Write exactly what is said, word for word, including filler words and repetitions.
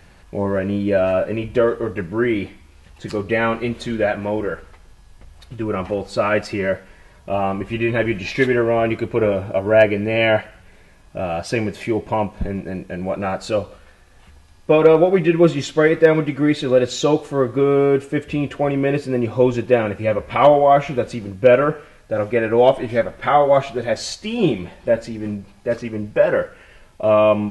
or any uh, any dirt or debris to go down into that motor. Do it on both sides here. Um, if you didn't have your distributor on, you could put a, a rag in there. Uh, same with fuel pump and, and, and whatnot. So, but uh, what we did was you spray it down with degreaser, let it soak for a good fifteen to twenty minutes, and then you hose it down. If you have a power washer, that's even better. That'll get it off. If you have a power washer that has steam, that's even that's even better. Um,